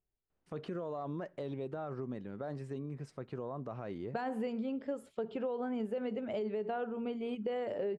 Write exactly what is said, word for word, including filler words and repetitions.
Fakir olan mı Elveda Rumeli mi? Bence zengin kız fakir olan daha iyi. Ben zengin kız fakir olan izlemedim. Elveda Rumeli'yi de